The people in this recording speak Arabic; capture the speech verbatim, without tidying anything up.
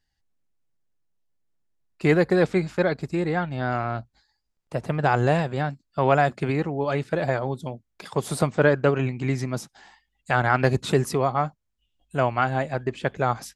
كده كده في فرق كتير يعني، آه، تعتمد على اللاعب. يعني هو لاعب كبير واي فرق هيعوزه، خصوصا فرق الدوري الانجليزي مثلا. يعني عندك تشيلسي واقعه، لو معاه هيأدي بشكل احسن.